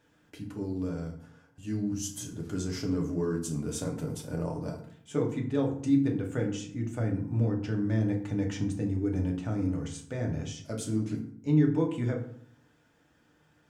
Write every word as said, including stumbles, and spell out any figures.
people uh, used the position of words in the sentence and all that. So if you delve deep into French, you'd find more Germanic connections than you would in Italian or Spanish. Absolutely. In your book, you have